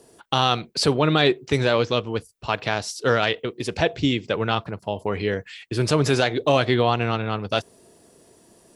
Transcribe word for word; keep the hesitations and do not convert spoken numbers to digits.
Um, so one of my things I always love with podcasts, or I, is a pet peeve that we're not going to fall for here, is when someone says, I, oh, I could go on and on and on with us.